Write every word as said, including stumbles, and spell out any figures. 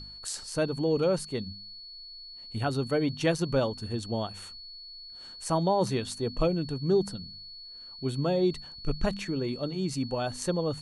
said of Lord Erskine, "He has a very Jezebel to his wife." Salmasius, the opponent of Milton, was made perpetually uneasy by a similar